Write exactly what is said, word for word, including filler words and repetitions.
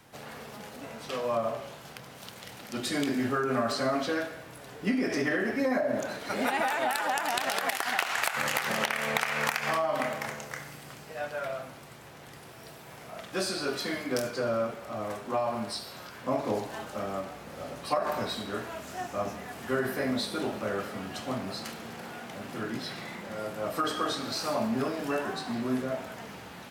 So uh, the tune that you heard in our sound check, you get to hear it again. um, and, uh, this is a tune that uh, uh, Robin's uncle, uh, uh, Clark Plessinger, a very famous fiddle player from the twenties and thirties, uh, the first person to sell a million records. Can you believe that?